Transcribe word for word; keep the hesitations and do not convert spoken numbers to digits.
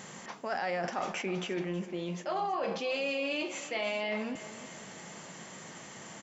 What are your top three children's names? Oh, Jay, Sam.